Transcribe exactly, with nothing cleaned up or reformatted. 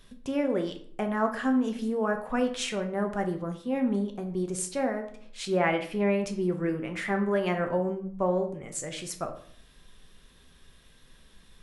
Dearly, and I'll come if you are quite sure nobody will hear me and be disturbed, she added, fearing to be rude and trembling at her own boldness as she spoke.